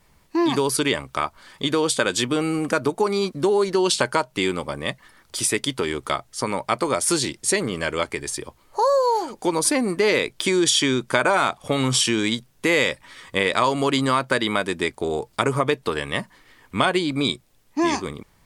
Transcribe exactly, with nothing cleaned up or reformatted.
移動するやんか、うん、移動したら自分がどこにどう移動したかっていうのがね、軌跡というかその後が筋線になるわけですよ。ほう。この線で九州から本州行って、えー、青森のあたりまででこうアルファベットでね、マリミっていう風に、うん、